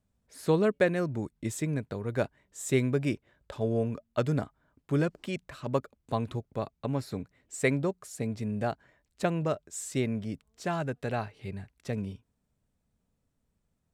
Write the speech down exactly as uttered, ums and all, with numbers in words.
ꯁꯣꯂꯔ ꯄꯦꯅꯦꯜꯕꯨ ꯏꯁꯤꯡꯅ ꯇꯧꯔꯒ ꯁꯦꯡꯕꯒꯤ ꯊꯧꯑꯣꯡ ꯑꯗꯨꯅ ꯄꯨꯂꯞꯀꯤ ꯊꯕꯛ ꯄꯥꯡꯊꯣꯛꯄ ꯑꯃꯁꯨꯡ ꯁꯦꯡꯗꯣꯛ ꯁꯦꯡꯖꯤꯟꯗ ꯆꯪꯕ ꯁꯦꯟꯒꯤ ꯆꯥꯗ ꯇꯔꯥ ꯍꯦꯟꯅ ꯆꯪꯉꯤ꯫